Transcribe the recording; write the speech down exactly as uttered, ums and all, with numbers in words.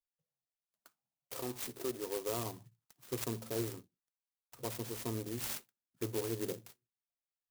trente-six clos du Revard, soixante-treize, trois cent soixante-dix, Le Bourget-du-Lac.